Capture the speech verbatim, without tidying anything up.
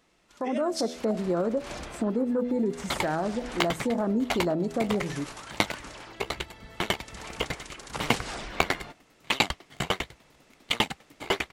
Pendant cette période, sont développés le tissage, la céramique et la métallurgie.